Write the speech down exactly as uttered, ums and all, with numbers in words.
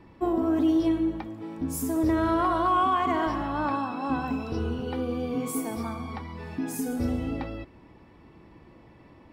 सुना रहा है समा सुनी